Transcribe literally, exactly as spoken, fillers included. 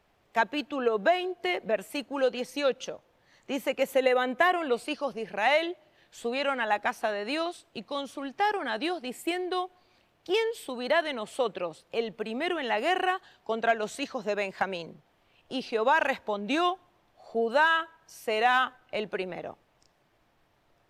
capítulo veinte, versículo dieciocho. Dice que se levantaron los hijos de Israel, subieron a la casa de Dios y consultaron a Dios diciendo: ¿quién subirá de nosotros el primero en la guerra contra los hijos de Benjamín? Y Jehová respondió: Judá será el primero.